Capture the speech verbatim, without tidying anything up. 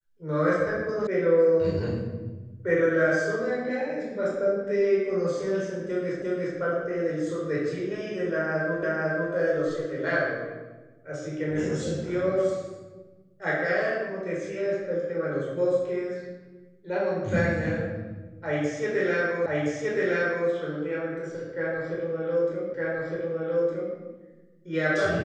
No es tan conocido, pero, pero la zona acá es bastante conocida en el sentido que es parte del sur de Chile y de la ruta, ruta de los siete lagos. Así que en De ese los siete sentido, lagos. s- acá, como te decía, está el tema de los bosques, la montaña. Hay siete lagos relativamente cercanos el uno al otro, cercanos el uno al otro. Y aparte, Sí.